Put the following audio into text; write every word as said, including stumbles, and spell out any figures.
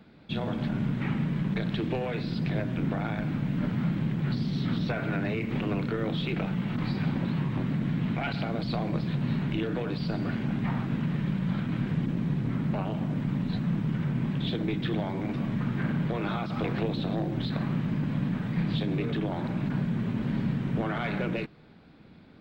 Short. Got two boys, Kenneth and Brian, seven and eight, and a little girl, Sheba. Last time I saw him was a year ago December. Well, shouldn't be too long. One hospital close to home, so shouldn't be too long. Wonder how you're gonna make